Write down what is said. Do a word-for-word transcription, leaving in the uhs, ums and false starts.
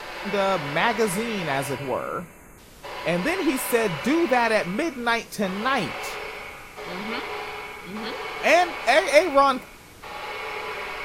the magazine, as it were. And then he said, do that at midnight tonight. Mm-hmm. Mm-hmm. And Aaron